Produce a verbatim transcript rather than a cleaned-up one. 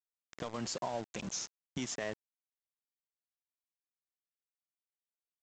governs all things, he said.